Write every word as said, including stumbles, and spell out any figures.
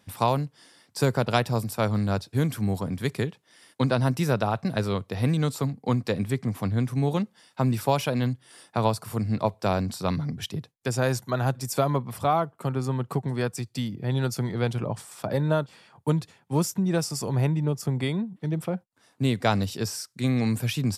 Frauen ca. dreitausendzweihundert Hirntumore entwickelt. Und anhand dieser Daten, also der Handynutzung und der Entwicklung von Hirntumoren, haben die ForscherInnen herausgefunden, ob da ein Zusammenhang besteht. Das heißt, man hat die zweimal befragt, konnte somit gucken, wie hat sich die Handynutzung eventuell auch verändert. Und wussten die, dass es um Handynutzung ging in dem Fall? Nee, gar nicht. Es ging um verschiedenste